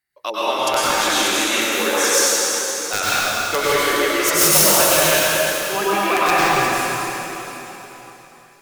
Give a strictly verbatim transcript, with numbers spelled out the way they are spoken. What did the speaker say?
a long time before it's uh, going through your reasons.